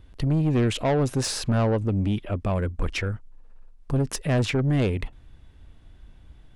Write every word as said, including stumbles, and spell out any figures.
To me, there's always the smell of the meat about a butcher, but it's as you're made.